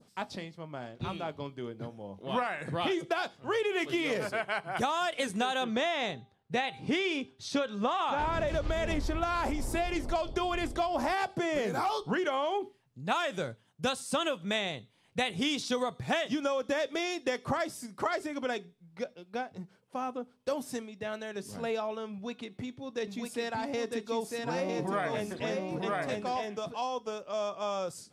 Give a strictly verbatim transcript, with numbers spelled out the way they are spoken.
I changed my mind. I'm not going to do it no more. Right. right. He's not. Read it again. God is not a man that he should lie. God ain't a man that he should lie. He said he's going to do it. It's going to happen. Read on. Neither the Son of Man that he should repent. You know what that means? That Christ, Christ ain't going to be like, God, Father, don't send me down there to slay right. all them wicked people that you wicked said I had to go slay. I had to right. go and, and, and right. take off the, all the uh, uh,